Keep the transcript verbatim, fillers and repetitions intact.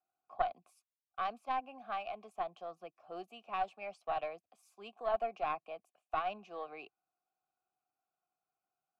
Quince. I'm snagging high-end essentials like cozy cashmere sweaters, sleek leather jackets, fine jewelry,